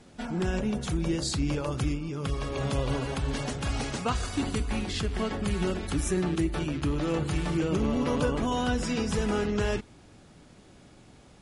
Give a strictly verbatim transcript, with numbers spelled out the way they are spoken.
نری توی سیاهی ها، وقتی که پیش پات میاد تو زندگی دو راهی ها، رو به پا عزیز من نری